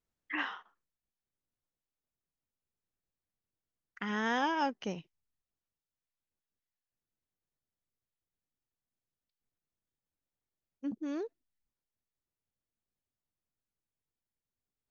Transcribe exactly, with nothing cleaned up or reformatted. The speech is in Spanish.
Ah, ok. Ujú.